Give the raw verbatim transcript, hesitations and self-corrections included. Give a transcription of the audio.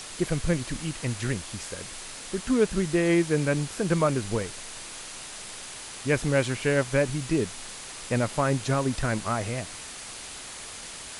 Give him plenty to eat and drink, he said, for two or three days, and then send him on his way. Yes, Master Sheriff, that he did, and a fine jolly time I had.